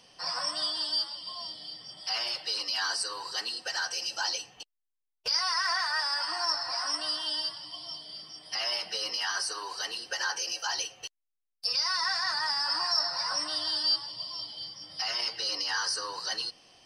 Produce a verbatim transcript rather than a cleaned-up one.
ऐ बेनियाज़ो गनी बना देने वाले, ऐ बेनियाज़ो गनी बना देने वाले, ऐ बेनियाज़ो गनी